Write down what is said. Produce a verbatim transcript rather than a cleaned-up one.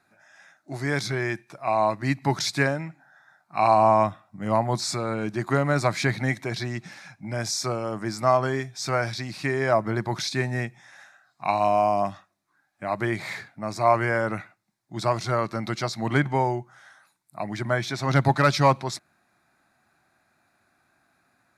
uvěřit a být pokřtěn. A my vám moc děkujeme za všechny, kteří dnes vyznali své hříchy a byli pokřtěni. A já bych na závěr uzavřel tento čas modlitbou a můžeme ještě samozřejmě pokračovat.